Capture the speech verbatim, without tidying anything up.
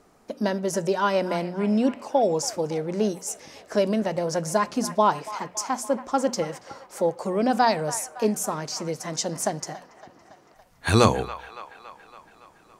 Members of the I M N renewed calls for their release, claiming that Elza Zaki's wife had tested positive for coronavirus inside the detention center. Hello.